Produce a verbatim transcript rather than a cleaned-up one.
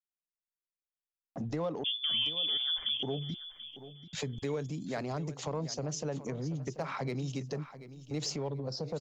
الدول الدول أوروبي في الدول دي، يعني عندك فرنسا مثلا الريف بتاعها جميل جدا، نفسي برضه اسافر